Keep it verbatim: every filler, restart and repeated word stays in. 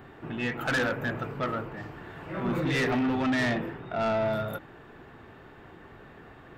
के लिए खड़े रहते हैं, तत्पर रहते हैं। तो इसलिए हम लोगों ने आ,